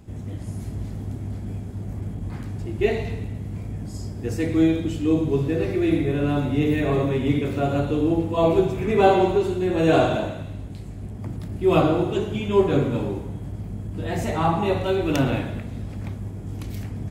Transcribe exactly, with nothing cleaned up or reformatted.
ठीक है। जैसे कोई कुछ लोग बोलते हैं ना कि भाई मेरा नाम ये है और मैं ये करता था, तो वो आपको जितनी बार बोलते सुनने में मजा आता है, क्यों आता है? वो की नोट है उनका वो। तो ऐसे आपने अपना भी बनाना है।